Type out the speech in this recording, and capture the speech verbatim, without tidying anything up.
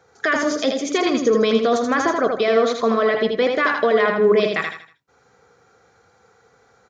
casos existen instrumentos más apropiados como la pipeta o la bureta.